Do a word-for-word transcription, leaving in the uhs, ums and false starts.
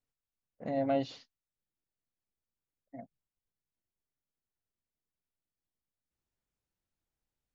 É, mas é,